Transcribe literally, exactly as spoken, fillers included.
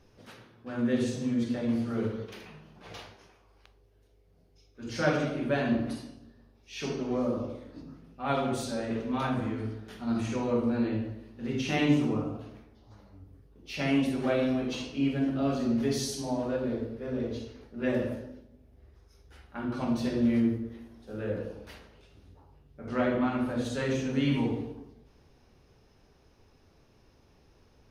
when this news came through. The tragic event shook the world. I would say, in my view, and I'm sure of many, that it changed the world. It changed the way in which even us in this small village live and continue to live. A great manifestation of evil.